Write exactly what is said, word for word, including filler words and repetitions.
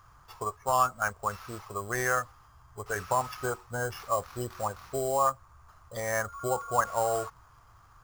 for the front, nine point two for the rear, with a bump stiffness of three point four and four point oh